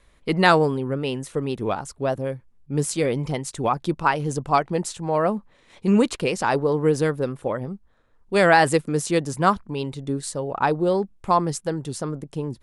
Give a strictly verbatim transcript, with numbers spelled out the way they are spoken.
It now only remains for me to ask whether Monsieur intends to occupy his apartments tomorrow, in which case I will reserve them for him, whereas if Monsieur does not mean to do so, I will promise them to some of the king's